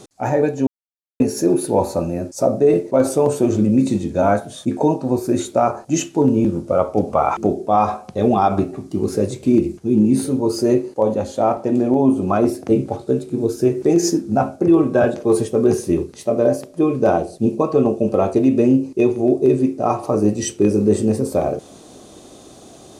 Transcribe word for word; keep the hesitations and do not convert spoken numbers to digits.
A regra de conhecer o seu orçamento, saber quais são os seus limites de gastos e quanto você está disponível para poupar. Poupar é um hábito que você adquire. No início você pode achar temeroso, mas é importante que você pense na prioridade que você estabeleceu. Estabelece prioridades. Enquanto eu não comprar aquele bem, eu vou evitar fazer despesas desnecessárias.